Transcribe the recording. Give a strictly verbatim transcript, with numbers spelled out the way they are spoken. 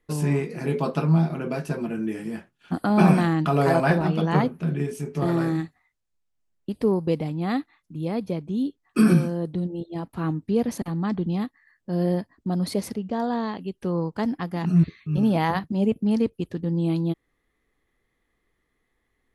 Si tuh. Harry Potter mah udah baca meren dia ya. Heeh, nah, Kalau yang kalau lain apa tuh Twilight, tadi si Twilight? nah itu bedanya dia jadi eh, dunia vampir sama dunia eh, manusia serigala gitu kan agak ini Hmm. ya mirip-mirip gitu dunianya.